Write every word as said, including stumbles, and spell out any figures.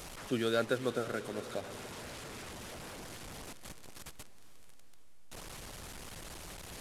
tu yo de antes no te reconozca.